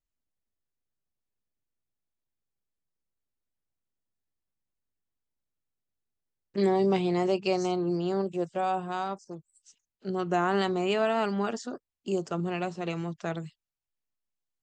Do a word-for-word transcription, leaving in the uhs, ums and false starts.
No, imagínate que en el mío yo trabajaba, pues nos daban la media hora de almuerzo y de todas maneras salíamos tarde.